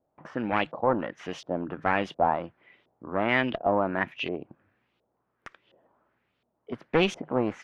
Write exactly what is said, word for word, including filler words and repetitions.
X and Y coordinate system devised by Rand O M F G. It's basically a